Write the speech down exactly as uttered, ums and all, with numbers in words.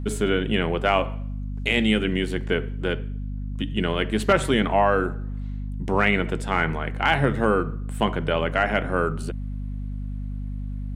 just that, you know, without any other music that, that, you know, like, especially in our brain at the time, like, I had heard Funkadelic, I had heard